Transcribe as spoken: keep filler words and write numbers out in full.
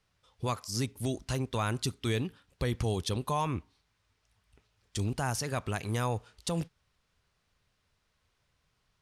hoặc dịch vụ thanh toán trực tuyến paypal chấm com. Chúng ta sẽ gặp lại nhau trong